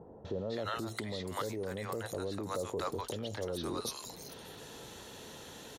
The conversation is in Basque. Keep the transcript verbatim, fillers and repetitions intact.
Nazionalak krisi humanitario honetan zabaldutako txostena zabalik du.